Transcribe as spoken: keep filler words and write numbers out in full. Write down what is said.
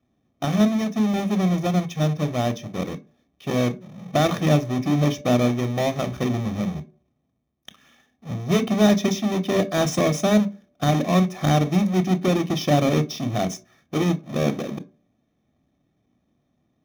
اهمیت این موضوع به نظرم چند تا وجه داره که برخی از وجوهش برای ما هم خیلی مهمه. یک وجهش اینه که اساساً الان تردید وجود داره که شرایط چی هست. ببینید